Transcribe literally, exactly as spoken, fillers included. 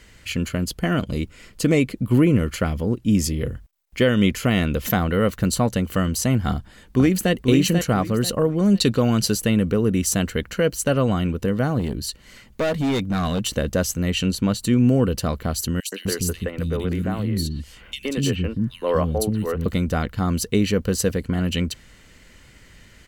transparently to make greener travel easier. Jeremy Tran, the founder of consulting firm Senha, believes that believes Asian that, travelers that, are willing to go on sustainability-centric trips that align with their values. But he acknowledged that destinations must do more to tell customers their sustainability values. In addition, Laura Holdsworth, Booking dot com's Asia-Pacific managing